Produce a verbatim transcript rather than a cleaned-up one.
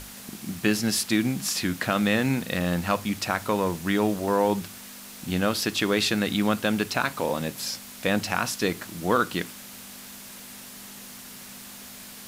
business students who come in and help you tackle a real world, you know, situation that you want them to tackle. And it's fantastic work. If